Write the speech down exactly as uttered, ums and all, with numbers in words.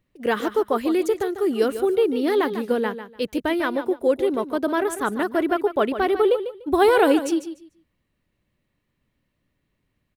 ଗ୍ରାହକ କହିଲେ ଯେ ତାଙ୍କ ଇୟରଫୋନରେ ନିଆଁ ଲାଗିଗଲା, ଏଥିପାଇଁ ଆମକୁ କୋର୍ଟରେ ମକଦ୍ଦମାର ସାମ୍ନା କରିବାକୁ ପଡ଼ିପାରେ ବୋଲି ଭୟ ରହିଛି।